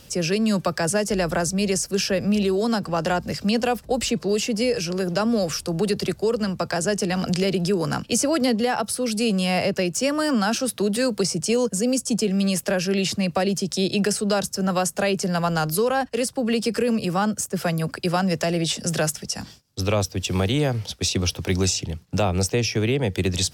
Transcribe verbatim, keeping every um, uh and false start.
Достижению показателя в размере свыше миллиона квадратных метров общей площади жилых домов, что будет рекордным показателем для региона. И сегодня для обсуждения этой темы нашу студию посетил заместитель министра жилищной политики и государственного строительного надзора Республики Крым Иван Стефанюк. Иван Витальевич, здравствуйте. Здравствуйте, Мария. Спасибо, что пригласили. Да, в настоящее время перед республикой